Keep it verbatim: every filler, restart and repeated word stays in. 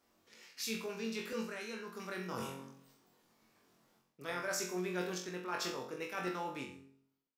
Și îi convinge când vrea El, nu când vrem noi. Noi am vrea să-i convingă atunci când ne place nouă, când ne cade nouă bine.